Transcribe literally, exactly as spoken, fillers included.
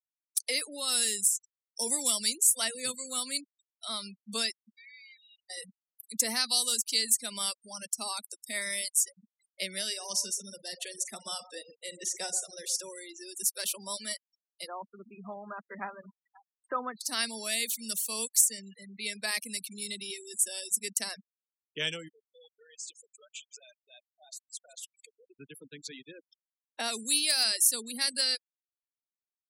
it was overwhelming, slightly overwhelming, um, but to have all those kids come up, want to talk, the parents, and, and really also some of the veterans come up and, and discuss some of their stories, it was a special moment. And also to be home after having so much time away from the folks and, and being back in the community, it was, uh, it was a good time. Yeah, I know you were in various different directions that, that past, this past week. What were the different things that you did? Uh, we, uh, so we had the